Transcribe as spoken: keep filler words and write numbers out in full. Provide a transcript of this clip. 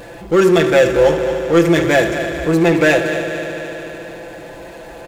Where's my bed, bro? Where's my bed? Where's my bed?